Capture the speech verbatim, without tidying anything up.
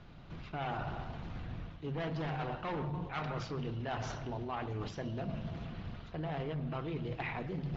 فإذا جاء القول عن رسول الله صلى الله عليه وسلم فلا ينبغي لأحد